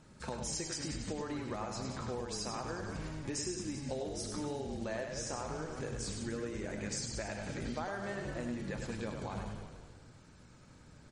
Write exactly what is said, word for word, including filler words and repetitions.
called sixty forty rosin core solder. This is the old school lead solder that's really, I guess, bad for the environment, and you definitely don't want it.